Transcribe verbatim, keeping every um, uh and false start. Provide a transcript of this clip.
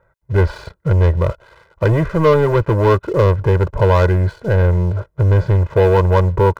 this enigma. Are you familiar with the work of David Paulides and the Missing four one one book